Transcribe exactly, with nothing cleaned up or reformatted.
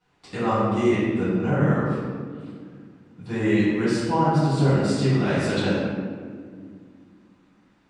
elongate the nerve, they respond to certain stimuli such as